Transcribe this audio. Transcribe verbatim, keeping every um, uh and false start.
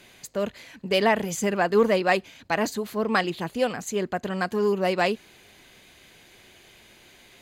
de la Reserva de Urdaibai para su formalización. Así, el Patronato de Urdaibai